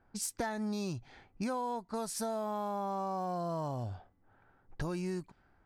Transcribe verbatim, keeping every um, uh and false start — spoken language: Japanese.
スタンにようこそという